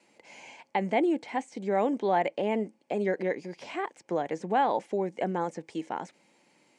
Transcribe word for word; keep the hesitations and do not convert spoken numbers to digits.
And then you tested your own blood and, and your, your, your cat's blood as well for amounts of P FAS.